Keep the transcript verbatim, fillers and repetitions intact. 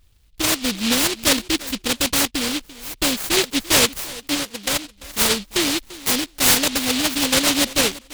त्या विज्ञान कल्पित चित्रपटातील स्पेशल इफेक्ट्स ते एकदम हायटेक आणि कालबाह्य झालेले होते.